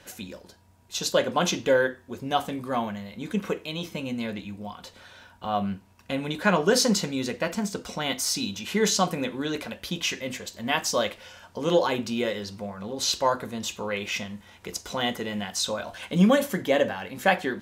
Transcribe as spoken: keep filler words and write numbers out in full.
field. It's just like a bunch of dirt with nothing growing in it. You can put anything in there that you want. Um, and when you kind of listen to music, that tends to plant seeds. You hear something that really kind of piques your interest, and that's like a little idea is born, a little spark of inspiration gets planted in that soil. And you might forget about it. In fact, your